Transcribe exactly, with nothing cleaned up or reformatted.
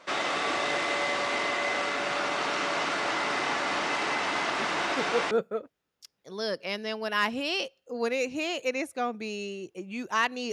Look, and then when I hit, when it hit, it is gonna be you. I need